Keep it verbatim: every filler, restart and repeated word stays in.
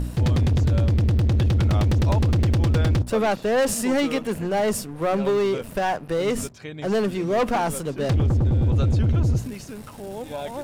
Und ähm, ich bin abends auch im Evoland. So about this, see how you get this nice rumbly fat bass, and then if you low pass it a bit. Unser Zyklus ist nicht synchron.